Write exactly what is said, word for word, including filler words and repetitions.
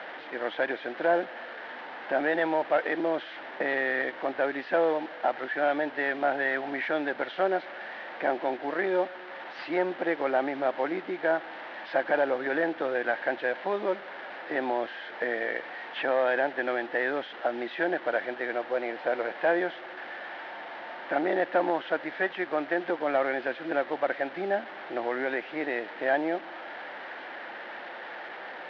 y Rosario Central. También hemos, hemos eh, contabilizado aproximadamente más de un millón de personas que han concurrido, siempre con la misma política, sacar a los violentos de las canchas de fútbol. Hemos eh, llevado adelante noventa y dos admisiones para gente que no puede ingresar a los estadios. También estamos satisfechos y contentos con la organización de la Copa Argentina, nos volvió a elegir este año.